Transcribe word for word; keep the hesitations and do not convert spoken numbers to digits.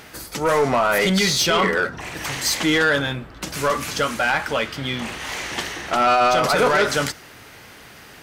throw my Can you spear. jump, spear, and then throw, jump back? Like, can you uh, jump to I the right, know. jump